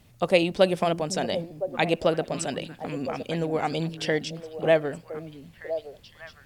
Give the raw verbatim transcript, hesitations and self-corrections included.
Okay, you plug your phone up on Sunday. I get plugged up on Sunday. I'm, I'm in the work. I'm in church, whatever.